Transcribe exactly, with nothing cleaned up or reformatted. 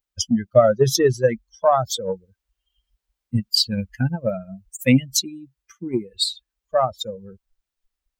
passenger car. This is a crossover. It's uh, kind of a fancy Prius crossover.